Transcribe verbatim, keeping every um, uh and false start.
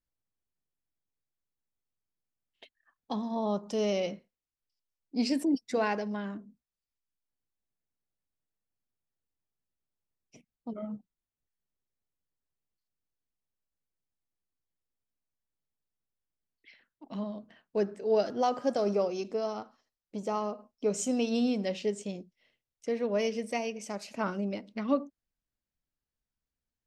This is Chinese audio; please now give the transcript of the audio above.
哦，对，你是自己抓的吗？嗯，哦，我我捞蝌蚪有一个比较有心理阴影的事情，就是我也是在一个小池塘里面，然后